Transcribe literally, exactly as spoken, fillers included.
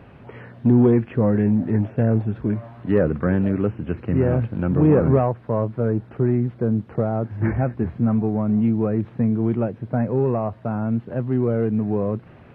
new wave chart in, in sounds this week. Yeah, the brand new list that just came yeah. out, number we one. We at Ralph are very pleased and proud to have this number one new wave single. We'd like to thank all our fans everywhere in the world